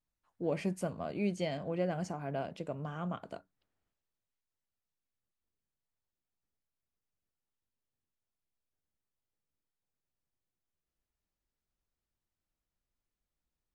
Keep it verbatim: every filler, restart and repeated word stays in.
我是怎么遇见我这两个小孩的这个妈妈的。